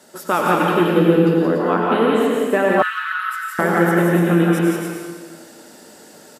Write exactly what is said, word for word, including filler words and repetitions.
spot where the Kids Lagoon boardwalk is. Got a lot of cars that's going to be coming